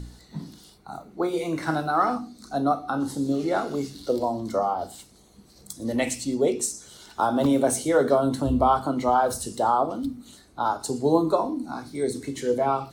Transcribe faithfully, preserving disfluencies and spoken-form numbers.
Uh, we in Kununurra are not unfamiliar with the long drive. In the next few weeks, uh, many of us here are going to embark on drives to Darwin, uh, to Wollongong. Uh, here is a picture of our